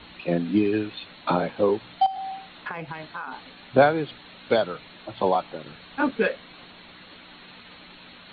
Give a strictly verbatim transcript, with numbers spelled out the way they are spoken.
can use, I hope. Hi, hi, hi. That is better. That's a lot better. Oh, good.